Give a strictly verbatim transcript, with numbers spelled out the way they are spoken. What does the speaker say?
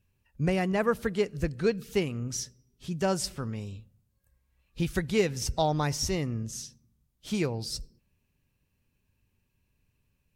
May I never forget the good things he does for me. He forgives all my sins, heals